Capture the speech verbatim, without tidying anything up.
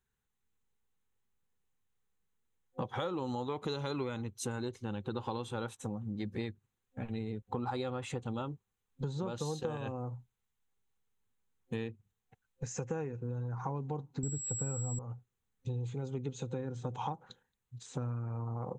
طب حلو الموضوع كده، حلو يعني اتسهلت لي انا كده، خلاص عرفت هنجيب ايه، يعني كل حاجة ماشية تمام. بالظبط. هو بس انت آه، ايه. الستاير يعني حاول برضه تجيب الستاير غامقة، يعني في ناس بتجيب ستاير فاتحة، ف